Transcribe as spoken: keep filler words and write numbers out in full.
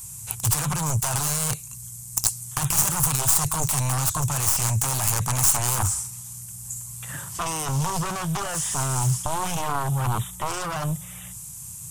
Y quiero preguntarle, ¿a qué se refería usted con que no es compareciente de la J E P en este video? Eh, muy buenos días, Julio, Juan Esteban.